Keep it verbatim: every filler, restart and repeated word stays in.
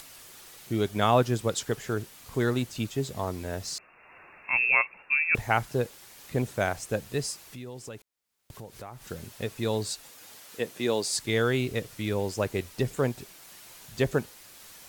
who acknowledges what Scripture clearly teaches on this, I have to confess that this feels like a difficult doctrine. It feels, it feels scary. It feels like a different, different